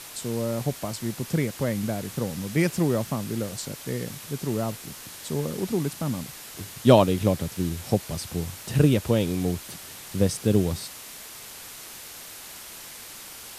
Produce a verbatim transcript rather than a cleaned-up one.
så eh, hoppas vi på tre poäng därifrån. Och det tror jag fan vi löser. Det, det tror jag alltid. Så otroligt spännande. Ja, det är klart att vi hoppas på tre poäng mot Västerås.